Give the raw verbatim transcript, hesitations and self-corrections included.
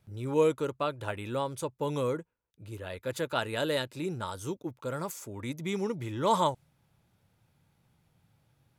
निवळ करपाक धाडिल्लो आमचो पंगड गिरायकाच्या कार्यालयांतलीं नाजूक उपकरणां फोडीत बी म्हूण भिल्लों हांव.